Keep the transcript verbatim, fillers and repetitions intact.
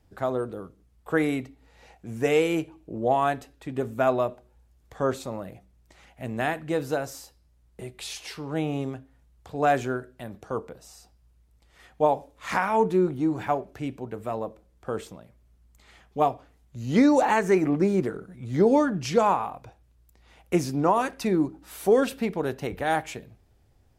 color, their creed. They want to develop personally. And that gives us extreme pleasure and purpose. Well, how do you help people develop personally? Well, you as a leader, your job is not to force people to take action.